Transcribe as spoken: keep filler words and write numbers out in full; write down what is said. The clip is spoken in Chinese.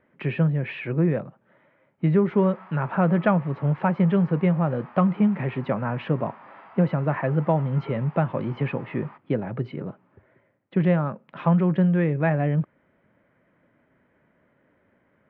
只剩下十个月了。也就是说，哪怕她丈夫从发现政策变化的当天开始缴纳社保，要想在孩子报名前办好一切手续也来不及了。就这样，杭州针对外来人